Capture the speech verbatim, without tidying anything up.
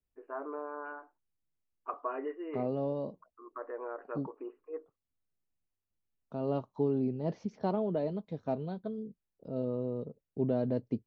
Ke sana apa aja sih Kalau tempat yang harus aku visit? kalau kuliner sih sekarang udah enak ya karena kan eh, udah ada tik